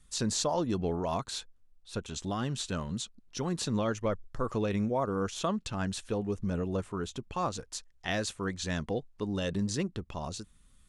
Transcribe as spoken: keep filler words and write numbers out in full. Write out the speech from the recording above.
In soluble rocks, such as limestones, joints enlarged by percolating water are sometimes filled with metalliferous deposits, as for example the lead and zinc deposit.